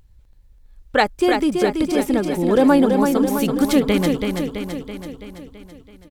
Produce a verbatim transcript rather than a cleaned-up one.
ప్రత్యర్థి జట్టు చేసిన ఘోరమైన మోసం సిగ్గుచేటైనది.